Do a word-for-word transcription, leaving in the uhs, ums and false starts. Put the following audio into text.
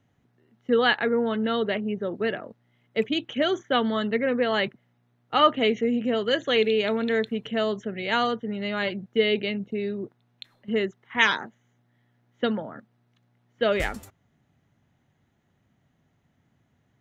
to let everyone know that he's a widow. If he kills someone, they're gonna be like, okay, so he killed this lady, I wonder if he killed somebody else, and they might dig into his past some more. So, yeah.